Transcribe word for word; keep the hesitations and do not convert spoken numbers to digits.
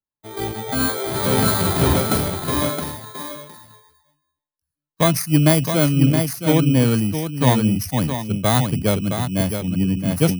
You made some extraordinarily strong points about the government of national unity. Just